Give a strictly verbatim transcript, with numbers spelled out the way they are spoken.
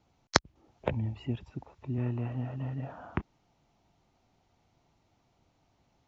у меня в сердце как ля ля ля ля ля